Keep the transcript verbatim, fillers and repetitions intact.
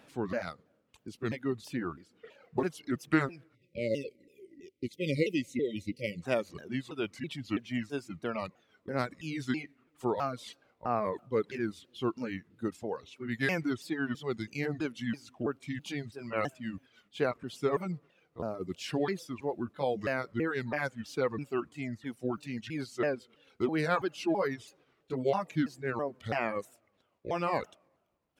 for that. It's been a good series, but it's it's been uh, it's been a heavy series at times, hasn't it? These are the teachings of Jesus. That they're not they're not easy for us, uh, but it is certainly good for us. We began this series with the end of Jesus' core teachings in Matthew chapter seven. Uh, the choice is what we're called that. There in Matthew seven, thirteen through fourteen, Jesus says that we have a choice to walk his narrow path or not.